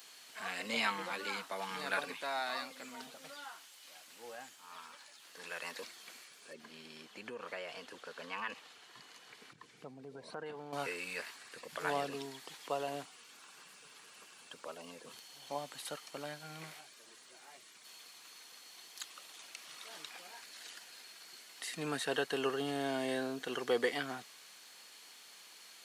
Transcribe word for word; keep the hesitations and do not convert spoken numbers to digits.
Nah, ini yang ahli pawang ini ular kita yang akan menangkap. Nah, ularnya tuh lagi tidur kayaknya itu kekenyangan. Udah mulai besar ya bang. Iya, itu kepalanya. Waduh, itu kepalanya. Itu kepalanya itu. Wah, besar kepalanya. Di sini masih ada telurnya, yang telur bebeknya.